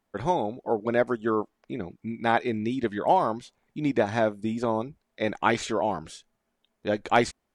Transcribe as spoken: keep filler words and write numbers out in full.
at home or whenever you're, you know, not in need of your arms, you need to have these on and ice your arms. Like ice